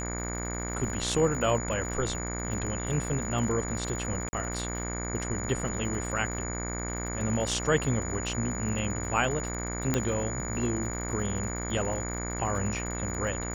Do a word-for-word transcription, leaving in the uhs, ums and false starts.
could be sorted out by a prism into an infinite number of constituent parts, which were differently refracted, and the most striking of which Newton named violet, indigo, blue, green, yellow, orange, and red.